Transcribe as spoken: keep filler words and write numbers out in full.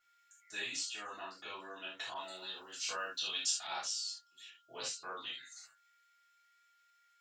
The East German government commonly referred to it as West Berlin.